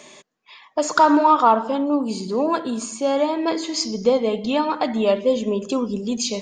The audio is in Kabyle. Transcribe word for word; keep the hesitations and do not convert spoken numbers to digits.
Aseqqamu aɣerfan n ugezdu yessaram s usebddad-agi ad d-yerr tajmilt i ugellid Cafcaf.